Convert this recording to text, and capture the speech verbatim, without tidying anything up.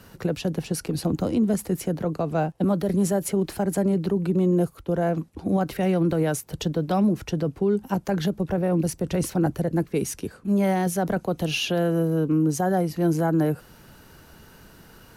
Ale przede wszystkim są to inwestycje drogowe, modernizacja, utwardzanie dróg gminnych, które ułatwiają dojazd czy do domów, czy do pól, a także poprawiają bezpieczeństwo na terenach wiejskich. Nie zabrakło też zadań związanych